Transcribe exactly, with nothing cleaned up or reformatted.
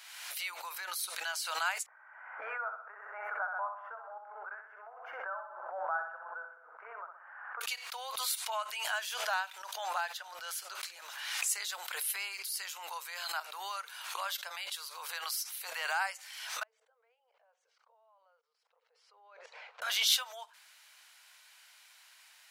viu governos subnacionais. E a presidência da COP chamou para um grande multirão no combate à mudança do clima, porque todos podem ajudar no combate à mudança do clima. Seja um prefeito, seja um governador, logicamente os governos federais, mas também as escolas, os professores. Então a gente chamou